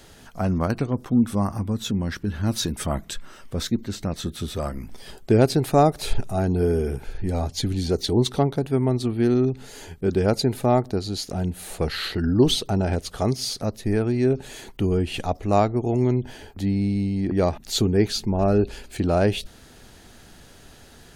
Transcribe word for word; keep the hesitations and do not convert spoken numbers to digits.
Ein weiterer Punkt war aber zum Beispiel Herzinfarkt. Was gibt es dazu zu sagen? Der Herzinfarkt, eine ja, Zivilisationskrankheit, wenn man so will. Der Herzinfarkt, das ist ein Verschluss einer Herzkranzarterie durch Ablagerungen, die ja zunächst mal vielleicht